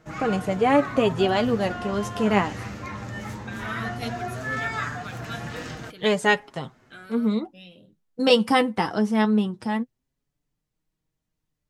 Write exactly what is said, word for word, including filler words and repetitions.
Con esa llave te lleva al lugar que vos querás. Ah, ok, por eso se llama cuarto mágico, que lo- Exacto. Ah, Ujú. ok. Me encanta, o sea, me encanta.